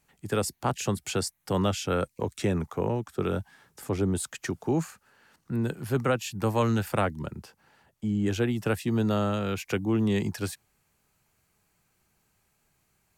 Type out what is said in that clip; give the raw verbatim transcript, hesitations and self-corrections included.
I teraz patrząc przez to nasze okienko, które tworzymy z kciuków, wybrać dowolny fragment. I jeżeli trafimy na szczególnie interesujący